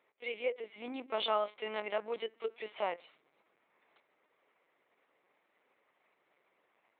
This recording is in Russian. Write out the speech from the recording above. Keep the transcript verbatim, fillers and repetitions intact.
Привет, извини, пожалуйста, иногда будет подписать.